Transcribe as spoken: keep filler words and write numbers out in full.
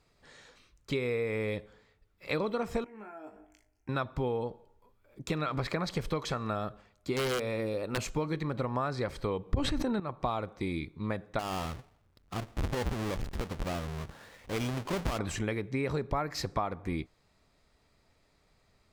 Και εγώ τώρα θέλω να, να πω και να, βασικά να σκεφτώ ξανά και να σου πω και ότι με τρομάζει αυτό. Πώς ήταν ένα πάρτι μετά από όλο αυτό το πράγμα? Ελληνικό πάρτι σου λέω, γιατί έχω υπάρξει σε πάρτι